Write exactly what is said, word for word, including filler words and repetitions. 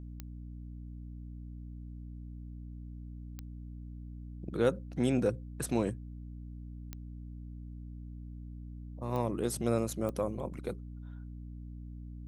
بجد؟ مين ده؟ اسمه ايه؟ اه، الاسم ده انا سمعت عنه قبل كده.